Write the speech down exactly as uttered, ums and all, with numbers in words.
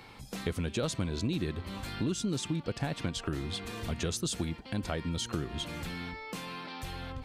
If an adjustment is needed, loosen the sweep attachment screws, adjust the sweep, and tighten the screws.